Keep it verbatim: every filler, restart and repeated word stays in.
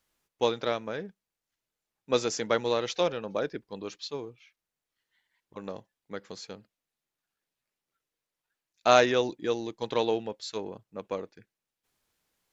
Pode entrar a meio? Mas assim vai mudar a história, não vai? Tipo, com duas pessoas. Ou não? Como é que funciona? Ah, ele, ele controla uma pessoa na party.